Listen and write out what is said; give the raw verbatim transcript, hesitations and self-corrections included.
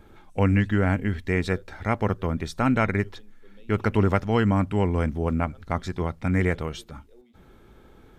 On nykyään yhteiset raportointistandardit, jotka tulivat voimaan tuolloin vuonna kaksituhattaneljätoista.